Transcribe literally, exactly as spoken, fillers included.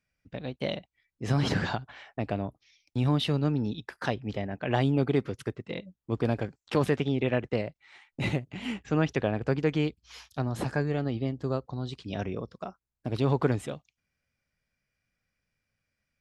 輩がいて、で、その人が、なんかあの、日本酒を飲みに行く会みたいな、なんか ライン のグループを作ってて、僕なんか強制的に入れられて、でその人からなんか時々、あの、酒蔵のイベントがこの時期にあるよとか、なんか情報来るんですよ。